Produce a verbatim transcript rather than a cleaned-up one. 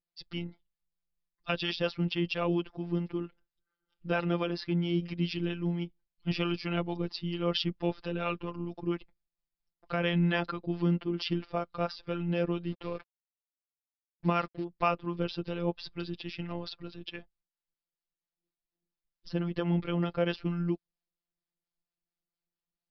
spini. Aceștia sunt cei ce aud cuvântul, dar năvălesc în ei grijile lumii, înșelăciunea bogățiilor și poftele altor lucruri, care înneacă cuvântul și îl fac astfel neroditor. Marcu patru, versetele optsprezece și nouăsprezece. Să ne uităm împreună care sunt lucrurile